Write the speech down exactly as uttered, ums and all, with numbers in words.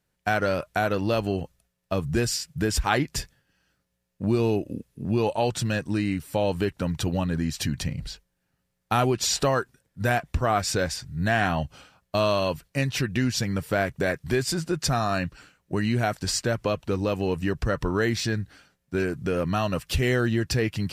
at a at a level of this this height will will ultimately fall victim to one of these two teams. I would start that process now of introducing the fact that this is the time where you have to step up the level of your preparation, the the amount of care you're taking